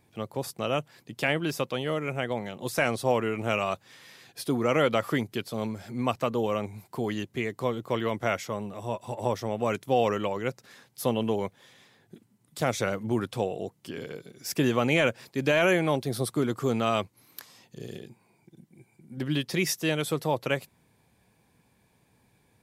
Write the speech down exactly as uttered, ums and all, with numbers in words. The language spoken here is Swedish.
för kostnader. Det kan ju bli så att de gör det den här gången. Och sen så har du den här stora röda skynket som Matadoren K J P, Carl-Johan Persson, har, har som har varit varulagret som de då kanske borde ta och eh, skriva ner. Det där är ju någonting som skulle kunna eh, det blir trist i en resultaträkning.